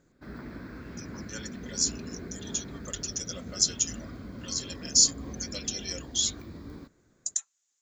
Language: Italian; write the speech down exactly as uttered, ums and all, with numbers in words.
Il mondiale di Brasile dirige due partite della fase a gironi: Brasile-Messico ed Algeria-Russia.